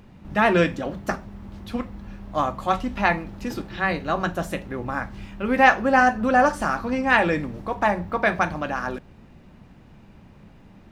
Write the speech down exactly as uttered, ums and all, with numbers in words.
ได้เลยเดี๋ยวจัดชุดคอร์สที่แพงที่สุดให้แล้วมันจะเสร็จเร็วมากแล้วเวลาเวลาดูแลรักษาก็ง่ายๆเลยหนูก็แปรงก็แปรงฟันธรรมดาเลย